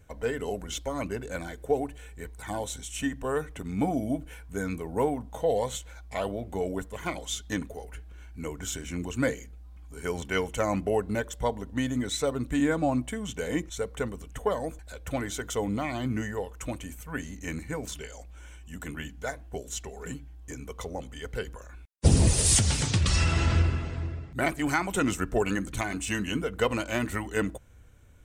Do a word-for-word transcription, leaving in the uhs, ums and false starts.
Beto responded, and I quote, "If the house is cheaper to move than the road cost, I will go with the house," end quote. No decision was made. The Hillsdale Town Board next public meeting is seven p.m. on Tuesday, September the twelfth at twenty-six oh nine New York twenty-three in Hillsdale. You can read that full story in the Columbia paper. Matthew Hamilton is reporting in the Times-Union that Governor Andrew M.